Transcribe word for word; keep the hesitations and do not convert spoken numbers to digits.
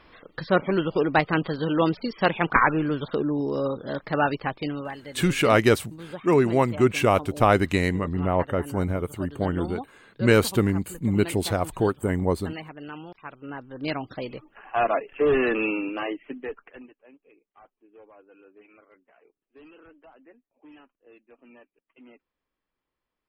كسرحلو زخلو بايتان تزهلوم سي سرحم كعبيلو زخلو كبابيتاتين مبالدة. Two shots, I guess, really one good shot to tie the game. I mean, Malachi Flynn had a three-pointer that missed. I mean, Mitchell's half-court thing wasn't.